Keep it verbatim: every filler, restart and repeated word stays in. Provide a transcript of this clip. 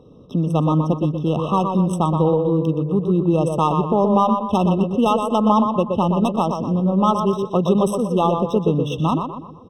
Kimi zaman tabii ki her insanda olduğu gibi bu duyguya sahip olmam, kendimi kıyaslamam ve kendime karşı inanılmaz bir acımasız yargıca dönüşmem